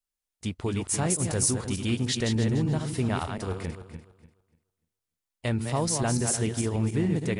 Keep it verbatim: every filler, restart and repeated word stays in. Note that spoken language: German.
Die Polizei untersucht die Gegenstände nun nach Fingerabdrücken. M Vs Landesregierung will mit der